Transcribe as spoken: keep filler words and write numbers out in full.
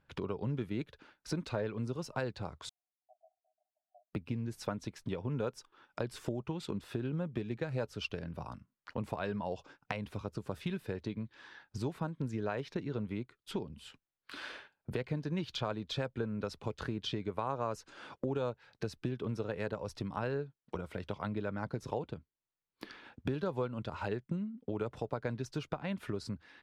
oder unbewegt, sind Teil unseres Alltags. Beginn des zwanzigsten Jahrhunderts, als Fotos und Filme billiger herzustellen waren und vor allem auch einfacher zu vervielfältigen, so fanden sie leichter ihren Weg zu uns. Wer kennt denn nicht Charlie Chaplin, das Porträt Che Guevaras oder das Bild unserer Erde aus dem All oder vielleicht auch Angela Merkels Raute? Bilder wollen unterhalten oder propagandistisch beeinflussen,